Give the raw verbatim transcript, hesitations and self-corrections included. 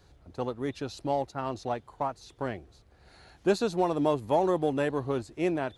until it reaches small towns like Krotz Springs. This is one of the most vulnerable neighborhoods in that